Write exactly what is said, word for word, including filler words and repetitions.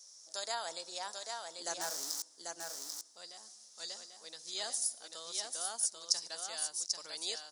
Doctora Valeria, Doctora Valeria Larnardi, Larnardi. Hola, hola, hola, buenos días buenos a todos días, y todas. A todos Muchas y gracias todas. Muchas por gracias. venir.